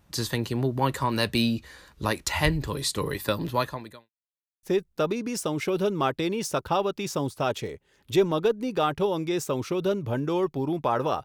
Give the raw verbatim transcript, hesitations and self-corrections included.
just thinking, well, why can't there be like ten Toy Story films? Why can't we go? તે તબીબી સંશોધન માટેની સખાવતી સંસ્થા છે જે મગજની ગાંઠો અંગે સંશોધન ભંડોળ પૂરું પાડવા